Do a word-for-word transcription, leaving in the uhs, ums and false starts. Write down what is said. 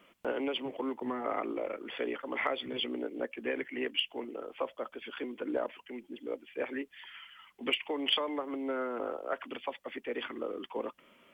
نجم نقول لكم على الفريق، اما الحاجه اللي نجم ناكد ذلك اللي هي باش تكون صفقه في قيمه اللاعب في قيمه نجم النادي الساحلي، وباش تكون ان شاء الله من اكبر صفقه في تاريخ الكره.